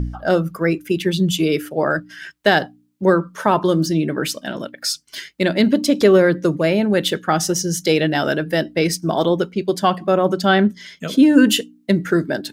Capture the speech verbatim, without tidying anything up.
of great features in G A four that were problems in Universal Analytics. You know, in particular, the way in which it processes data now, that event-based model that people talk about all the time, yep. huge improvement.